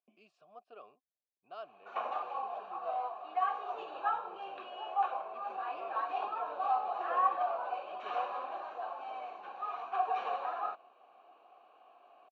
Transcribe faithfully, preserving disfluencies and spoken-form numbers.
ఈ సంవత్సరం నా నెట్ సబ్స్క్రిప్షన్ మీద ఇప్పుడు ఏ లేకుండా